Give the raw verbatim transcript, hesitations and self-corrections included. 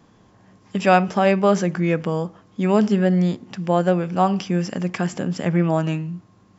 if your employable is agreeable you won't even need to bother with long queues at the customs every morning